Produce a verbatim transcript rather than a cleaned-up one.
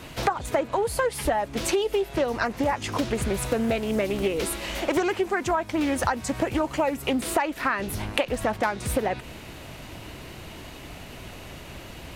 But they've also served the T V, film and theatrical business for many, many years. If you're looking for a dry cleaners and to put your clothes in safe hands, get yourself down to Celeb.